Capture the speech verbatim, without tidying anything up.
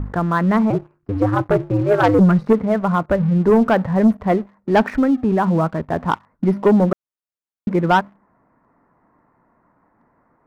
का मानना है कि जहाँ पर टीले वाली मस्जिद है वहाँ पर हिंदुओं का धर्म स्थल लक्ष्मण टीला हुआ करता था, जिसको मुगल गिरवा